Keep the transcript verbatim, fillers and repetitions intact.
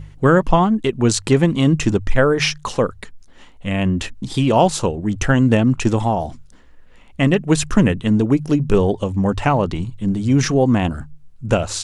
Whereupon it was given in to the parish clerk, and he also returned them to the hall. And it was printed in the weekly bill of mortality in the usual manner, thus: